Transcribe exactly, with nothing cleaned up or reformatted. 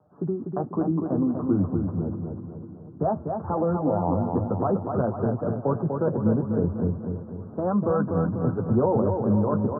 Equity and Inclusion Committee. Beth Keller Long is the Vice President of Orchestra Administration. Sam Bergman is the violist in the orchestra.